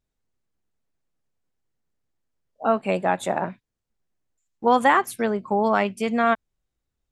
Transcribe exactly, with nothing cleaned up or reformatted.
Okay, gotcha. Well, that's really cool. I did not